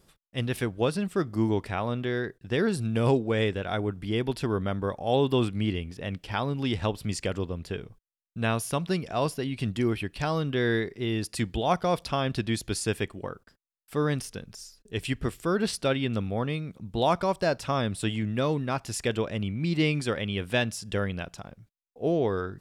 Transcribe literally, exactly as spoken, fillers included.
And if it wasn't for Google Calendar, there is no way that I would be able to remember all of those meetings, and Calendly helps me schedule them too. Now, something else that you can do with your calendar is to block off time to do specific work. For instance, if you prefer to study in the morning, block off that time so you know not to schedule any meetings or any events during that time. Or